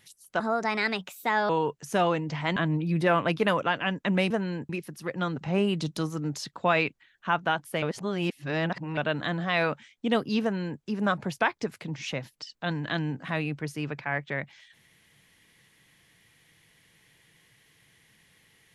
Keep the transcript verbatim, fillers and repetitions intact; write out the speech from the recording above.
the whole dynamic so so intense, and you don't like, you know, and, and maybe even if it's written on the page, it doesn't quite have that same belief and, and how, you know, even even that perspective can shift and and how you perceive a character.